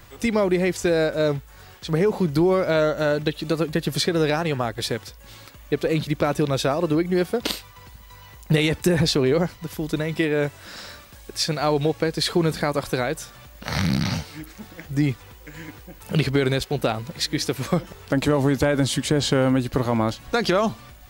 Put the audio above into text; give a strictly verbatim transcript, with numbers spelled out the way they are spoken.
Timo die heeft uh, uh, zeg maar heel goed door uh, uh, dat, je, dat, dat je verschillende radiomakers hebt. Je hebt er eentje die praat heel nasaal, dat doe ik nu even. Nee, je hebt... Uh, sorry hoor, dat voelt in één keer... Uh, het is een oude mop, hè. Het is groen en het gaat achteruit. Die. En die gebeurde net spontaan. Excuus daarvoor. Dankjewel voor je tijd en succes uh, met je programma's. Dankjewel.